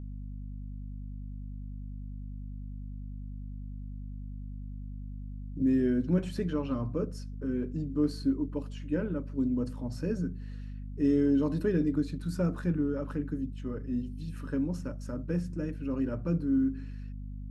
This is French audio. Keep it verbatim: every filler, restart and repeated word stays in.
Mais euh, moi, tu sais que genre j'ai un pote, euh, il bosse au Portugal, là, pour une boîte française. Et euh, genre, dis-toi, il a négocié tout ça après le, après le Covid, tu vois. Et il vit vraiment sa, sa best life. Genre, il a pas de,